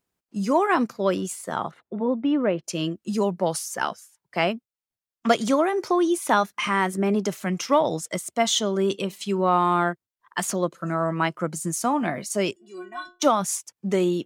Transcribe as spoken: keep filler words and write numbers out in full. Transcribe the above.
your employee self will be rating your boss self, okay? But your employee self has many different roles, especially if you are a solopreneur or micro business owner. So you're not just the